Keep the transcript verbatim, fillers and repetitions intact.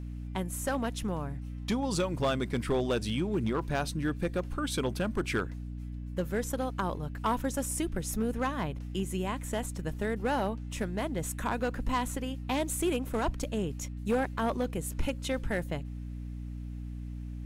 and so much more. Dual Zone Climate Control lets you and your passenger pick a personal temperature. The versatile Outlook offers a super smooth ride, easy access to the third row, tremendous cargo capacity, and seating for up to eight. Your Outlook is picture perfect.